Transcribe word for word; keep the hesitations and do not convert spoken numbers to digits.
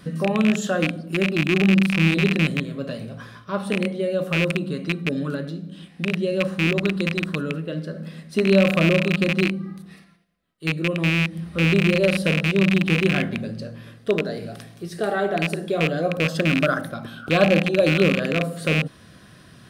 कौन सा एक युग्म सुमेलित नहीं है बताइएगा। ऑप्शन ए दिया गया फलों की खेती पोमोलॉजी, बी दिया गया फूलों की खेती फ्लोरिकल्चर, सी दिया गया फलों की खेती एग्रोनॉमी और डी दिया गया सब्जियों की खेती हार्टिकल्चर। तो बताइएगा इसका राइट आंसर क्या हो जाएगा क्वेश्चन नंबर आठ का। याद रखिएगा ये हो जाएगा सब